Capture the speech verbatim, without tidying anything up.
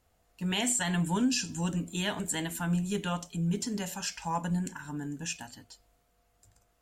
Gemäß seinem Wunsch wurden er und seine Familie dort inmitten der verstorbenen Armen bestattet.